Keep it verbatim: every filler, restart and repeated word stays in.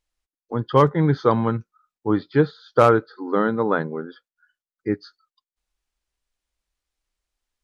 When talking to someone who has just started to learn the language, it's